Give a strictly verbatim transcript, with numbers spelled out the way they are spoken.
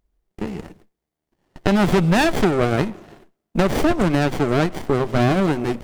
dead. And there's a natural life. Now, some are natural lights for a while, and they